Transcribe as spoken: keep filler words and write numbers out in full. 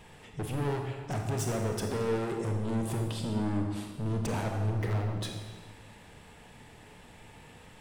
If you're at this level today and you think you need to have an income to